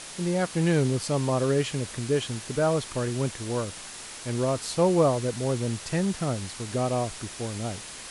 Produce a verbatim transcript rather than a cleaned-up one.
In the afternoon, with some moderation of conditions, the ballast party went to work, and wrought so well that more than ten tons were got off before night.